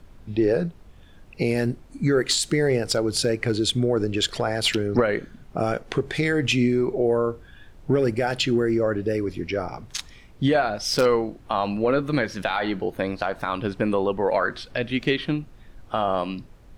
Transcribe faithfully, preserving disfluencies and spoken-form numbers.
did, and your experience, I would say, because it's more than just classroom, right, uh, prepared you or really got you where you are today with your job? Yeah, so um, one of the most valuable things I've found has been the liberal arts education. Um,